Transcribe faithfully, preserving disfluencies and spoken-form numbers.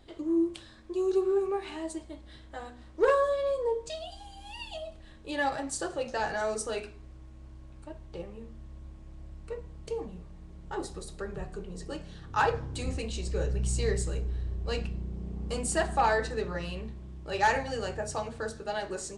Ooh, you the rumor has it, uh, rolling in the deep, you know, and stuff like that. And I was like, God damn you, God damn you. I was supposed to bring back good music. Like, I do think she's good. Like, seriously. Like, in Set Fire to the Rain, like, I didn't really like that song at first, but then I listened